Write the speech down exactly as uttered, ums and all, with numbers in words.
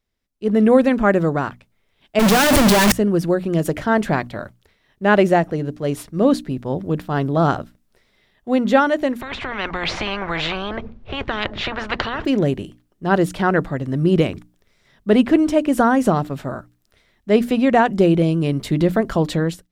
in the northern part of Iraq. And Jonathan Jackson was working as a contractor, not exactly the place most people would find love. When Jonathan first remembers seeing Regine, he thought she was the coffee lady, not his counterpart in the meeting. But he couldn't take his eyes off of her. They figured out dating in two different cultures,